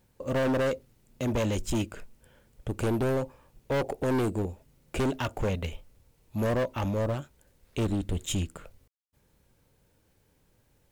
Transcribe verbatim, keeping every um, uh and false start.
romre e mbele chik, to kendo ok onego kel akwede moro amora e rito chik.